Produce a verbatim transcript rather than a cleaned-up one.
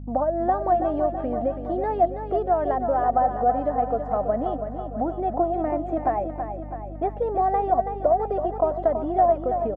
बल्ल मैले यो फ्रिजले किन यति डरलाग्दो आवाज गरिरहेको छ भने बुझ्ने कोही मान्छे पाए। यसले मलाई हप्तौंदेखि कष्ट दिइरहेको थियो।